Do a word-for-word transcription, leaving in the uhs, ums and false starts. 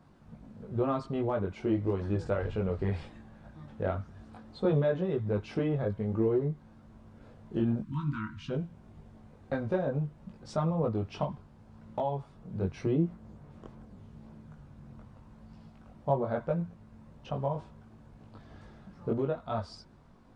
don't ask me why the tree grew in this direction, okay? Yeah. So imagine if the tree has been growing in one direction, and then someone were to chop off the tree. What will happen? Chop off? The Buddha asked,